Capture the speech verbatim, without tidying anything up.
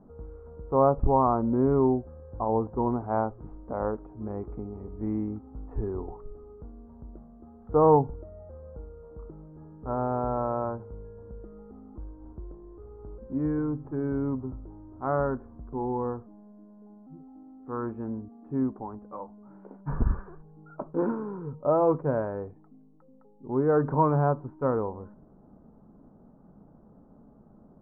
So that's why I knew I was going to have to start making a V two. So, uh, YouTube Hardcore version two point oh. Okay, we are going to have to start over.